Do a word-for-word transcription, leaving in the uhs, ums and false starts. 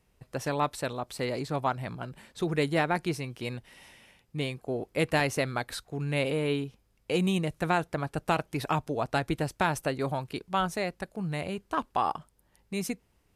että se lapsenlapsen ja isovanhemman suhde jää väkisinkin niin kuin etäisemmäksi, kun ne ei, ei niin, että välttämättä tarvitsisi apua tai pitäisi päästä johonkin, vaan se, että kun ne ei tapaa, niin sitten